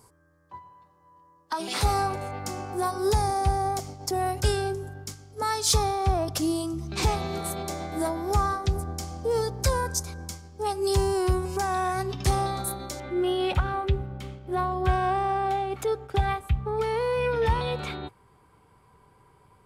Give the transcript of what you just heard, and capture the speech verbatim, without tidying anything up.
I have the letter in my shaking hands, the one you touched when you ran past me on the way to class. We late.